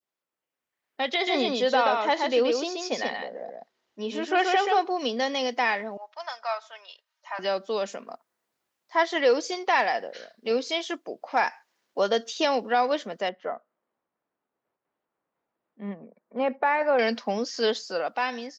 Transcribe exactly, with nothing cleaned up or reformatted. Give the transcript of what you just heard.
那这是你知道他是刘星请来的人。你是说身份不明的那个大人，我不能告诉你他要做什么。他是刘星带来的人，刘星是捕快。我的天，我不知道为什么在这儿。嗯，那八个人同时死了，八名死